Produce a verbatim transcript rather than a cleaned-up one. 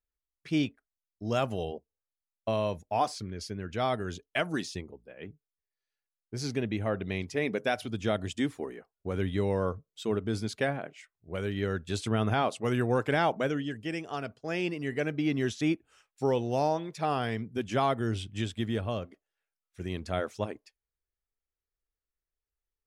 peak level of awesomeness in their joggers every single day, this is going to be hard to maintain, but that's what the joggers do for you. Whether you're sort of business cash, whether you're just around the house, whether you're working out, whether you're getting on a plane and you're going to be in your seat for a long time, the joggers just give you a hug for the entire flight.